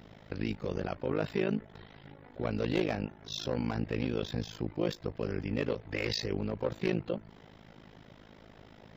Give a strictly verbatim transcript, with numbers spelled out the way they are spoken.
rico de la población. Cuando llegan son mantenidos en su puesto por el dinero de ese uno por ciento.